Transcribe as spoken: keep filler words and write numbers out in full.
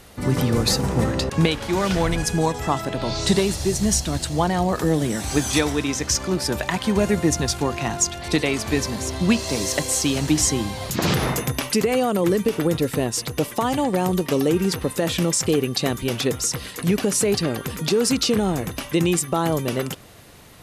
With your support, make your mornings more profitable. Today's business starts one hour earlier with Joe Whitty's exclusive AccuWeather business forecast. Today's business, weekdays at C N B C. Today on Olympic Winterfest, the final round of the Ladies Professional Skating Championships. Yuka Sato, Josie Chenard, Denise Beilman, and